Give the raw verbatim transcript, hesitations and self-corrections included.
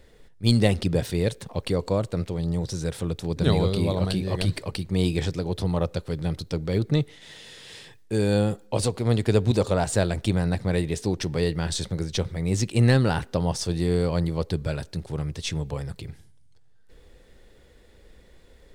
mindenki befért, aki akart, nem tudom, hogy nyolcezer fölött volt, még, aki, akik, akik, akik még esetleg otthon maradtak, vagy nem tudtak bejutni. Ö, azok mondjuk a Budakalász ellen kimennek, mert egyrészt olcsóbb a jegy, másrészt meg azért csak megnézik. Én nem láttam azt, hogy annyival többen lettünk volna, mint a sima bajnokin.